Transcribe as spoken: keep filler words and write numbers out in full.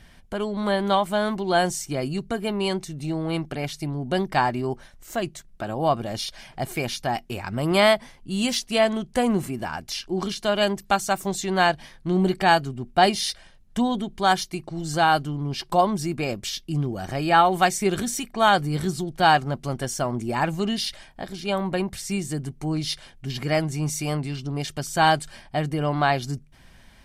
para uma nova ambulância e o pagamento de um empréstimo bancário feito para obras. A festa é amanhã e este ano tem novidades. O restaurante passa a funcionar no Mercado do Peixe. Todo o plástico usado nos comes e bebes e no arraial vai ser reciclado e resultar na plantação de árvores. A região bem precisa depois dos grandes incêndios do mês passado. Arderam mais de